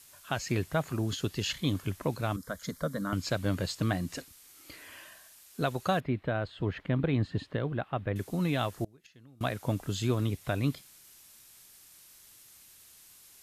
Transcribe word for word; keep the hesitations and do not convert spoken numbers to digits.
ħasil ta' flus u tixħin fil-programm ta' ċittadinanza b'investiment. L-avukati ta' Sur Xkembri insistew li qabel ikunu jafu x'inhuma l-konklużjonijiet tal-inkjesta